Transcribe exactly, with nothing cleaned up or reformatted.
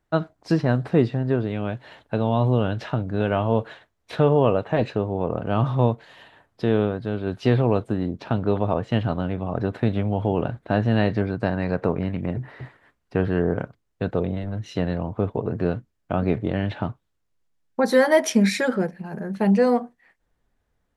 他之前退圈就是因为他跟汪苏泷唱歌，然后车祸了，太车祸了，然后就就是接受了自己唱歌不好，现场能力不好，就退居幕后了。他现在就是在那个抖音里面，就是就抖音写那种会火的歌，然后给别人唱。我觉得那挺适合他的，反正